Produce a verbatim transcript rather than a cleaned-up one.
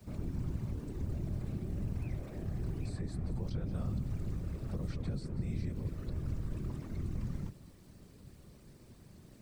Jsi stvořena pro šťastný život.